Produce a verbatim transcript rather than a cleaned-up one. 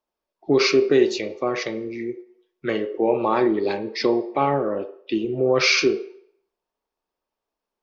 故事背景发生于美国马里兰州巴尔的摩市。